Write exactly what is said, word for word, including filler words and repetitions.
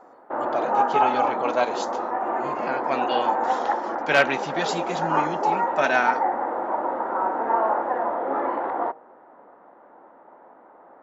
¿Y para qué quiero yo recordar esto? ¿No? Para cuando... Pero al principio sí que es muy útil para...